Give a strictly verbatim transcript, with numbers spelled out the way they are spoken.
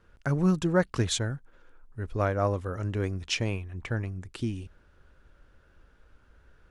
"I will directly, sir," replied Oliver, undoing the chain and turning the key.